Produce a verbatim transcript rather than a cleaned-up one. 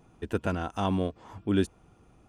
Ito tana amo ulis